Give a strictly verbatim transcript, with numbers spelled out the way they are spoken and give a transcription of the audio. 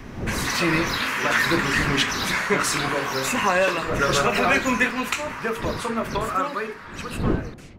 شتيني الله يحفظك ولكن مشكل ميرسي بوكو اخويا صحه يلاه واش مرحبا بكم ندير لكم الفطور ديال الفطور صومنا فطور البيض شنو تفطر